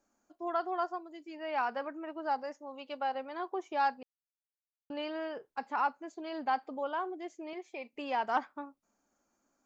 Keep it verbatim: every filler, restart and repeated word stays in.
थोड़ा थोड़ा सा मुझे चीजें याद है, बट मेरे को ज्यादा इस मूवी के बारे में ना कुछ याद नहीं। सुनील, अच्छा आपने सुनील दत्त बोला, मुझे सुनील शेट्टी याद आ रहा।